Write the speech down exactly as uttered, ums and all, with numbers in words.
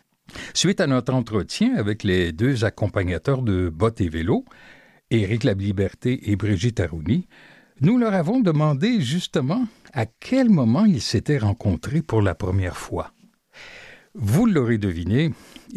Suite à notre entretien avec les deux accompagnateurs de Bottes et Vélos, Éric Laliberté et Brigitte Arouni, nous leur avons demandé justement à quel moment ils s'étaient rencontrés pour la première fois. Vous l'aurez deviné,